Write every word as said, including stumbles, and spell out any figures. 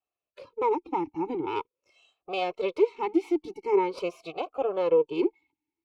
මමත් වාර්තාව වෙනවා. මේ අතරට හදිසි ප්‍රතිකාර අංශයේ සිටින කොරෝනා රෝගීන්